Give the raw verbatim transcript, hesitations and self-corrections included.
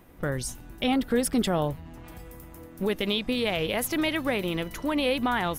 and cruise control. With an E P A estimated rating of twenty-eight miles